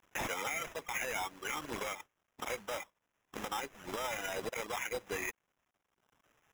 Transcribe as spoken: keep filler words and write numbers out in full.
شغال فتح ايه يا عم يا عم بقى عيب بقى. انا عايز بقى اجرب بقى حاجات زي